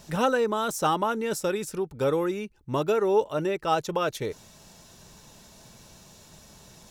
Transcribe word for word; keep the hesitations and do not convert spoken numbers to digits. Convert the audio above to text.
મેઘાલયમાં સામાન્ય સરીસૃપ ગરોળી, મગરો અને કાચબા છે.